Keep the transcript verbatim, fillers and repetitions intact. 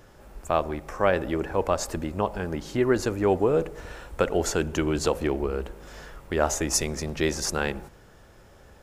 Father, we pray that you would help us to be not only hearers of your word, but also doers of your word. We ask these things in Jesus' name.